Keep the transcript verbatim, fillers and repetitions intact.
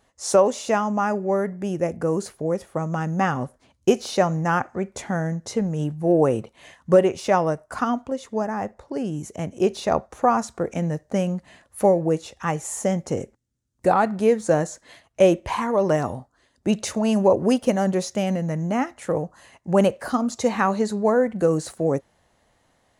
So shall my word be that goes forth from my mouth. It shall not return to me void, but it shall accomplish what I please, and it shall prosper in the thing for which I sent it. God gives us a parallel between what we can understand in the natural when it comes to how his word goes forth.